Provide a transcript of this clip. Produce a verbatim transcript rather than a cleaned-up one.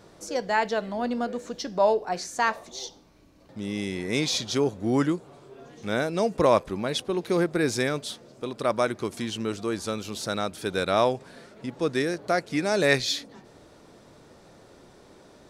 Sociedade Anônima do Futebol, as S A Fs. Me enche de orgulho, né? Não próprio, mas pelo que eu represento, pelo trabalho que eu fiz nos meus dois anos no Senado Federal e poder estar aqui na Alerj.